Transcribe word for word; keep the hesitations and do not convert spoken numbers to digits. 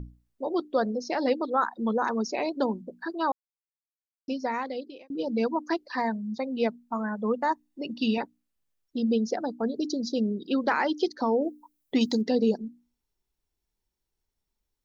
mỗi một tuần nó sẽ lấy một loại một loại một sẽ đổi khác nhau. Cái giá đấy thì em nghĩ là nếu mà khách hàng doanh nghiệp hoặc là đối tác định kỳ á, thì mình sẽ phải có những cái chương trình ưu đãi chiết khấu tùy từng thời điểm.